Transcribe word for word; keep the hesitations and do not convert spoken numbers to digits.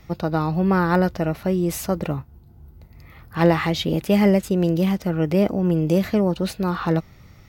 وتضعهما على طرفي الصدرة على حاشيتها التي من جهة الرداء ومن داخل، وتصنع حلق